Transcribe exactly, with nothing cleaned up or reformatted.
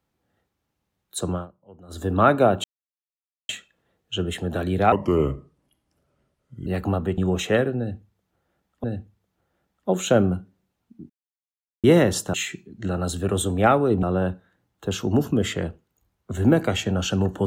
co ma od nas wymagać, żebyśmy dali radę, jak ma być miłosierny. Owszem, jest dla nas wyrozumiały, ale też umówmy się, wymyka się naszemu